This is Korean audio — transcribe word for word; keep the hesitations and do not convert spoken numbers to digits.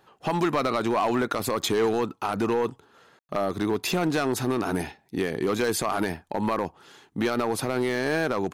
환불 받아가지고 아울렛 가서 제 옷, 아들 옷, 아, 그리고 티 한 장 사는 아내, 예, 여자에서 아내, 엄마로 미안하고 사랑해 라고